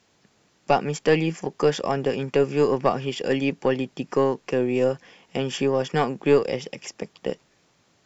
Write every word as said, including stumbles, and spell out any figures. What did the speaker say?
but Mister lee focused on the interview about his early political career and she was not grilled as expected